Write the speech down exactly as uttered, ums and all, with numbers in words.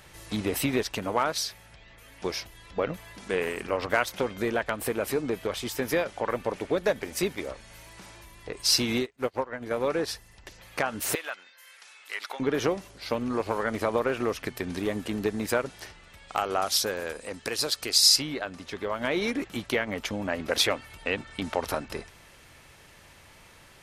y decides que no vas, pues bueno, eh, los gastos de la cancelación de tu asistencia corren por tu cuenta en principio. Eh, si los organizadores cancelan el Congreso, son los organizadores los que tendrían que indemnizar a las eh, empresas que sí han dicho que van a ir y que han hecho una inversión eh, importante.